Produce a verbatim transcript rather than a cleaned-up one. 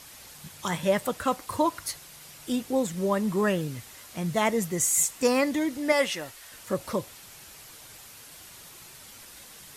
A half a cup cooked equals one grain, and that is the standard measure for cooked